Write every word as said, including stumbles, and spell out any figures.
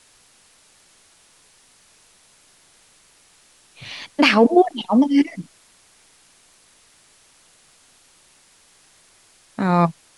Đạo mua đạo mà. Ờ.